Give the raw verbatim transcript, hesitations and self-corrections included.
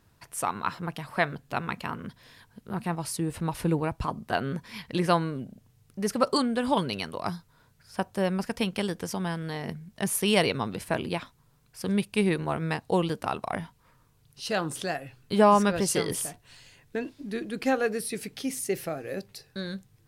samma. Man kan skämta, man kan, man kan vara sur för man förlorar padden. Liksom, det ska vara underhållningen då. Så att man ska tänka lite som en, en serie man vill följa. Så mycket humor med, och lite allvar. Känslor. Ja, men precis. Känslor. Men du, du kallades ju för Kissy förut. Mm.